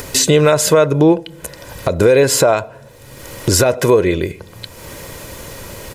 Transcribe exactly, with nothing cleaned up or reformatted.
s ním na svadbu a dvere sa zatvorili.